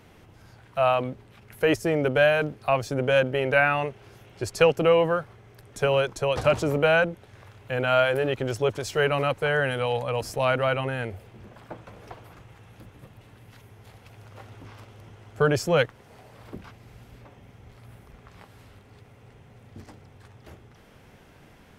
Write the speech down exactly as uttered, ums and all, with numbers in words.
um, facing the bed, obviously the bed being down, just tilt it over till it, till it touches the bed, and, uh, and then you can just lift it straight on up there and it'll, it'll slide right on in. Pretty slick.